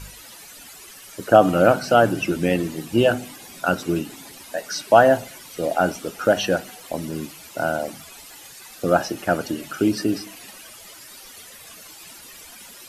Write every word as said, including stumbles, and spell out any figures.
the carbon dioxide is remaining in here as we expire, so as the pressure on the um, thoracic cavity increases.